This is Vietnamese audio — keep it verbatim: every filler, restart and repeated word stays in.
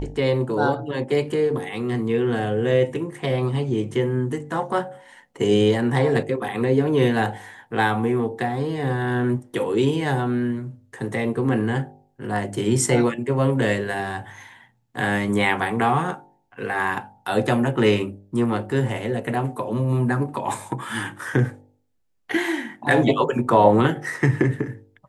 cái trend của Vâng. cái cái bạn hình như là Lê Tuấn Khang hay gì trên TikTok á, thì anh thấy là À, cái bạn đó giống như là làm nguyên một cái ờ, chuỗi um, content của mình á, là chỉ xoay vâng. quanh cái vấn đề là ờ, nhà bạn đó là ở trong đất liền, nhưng mà cứ hễ là cái đám cỗ đám cỗ đám Ồ, giỗ bên cồn á.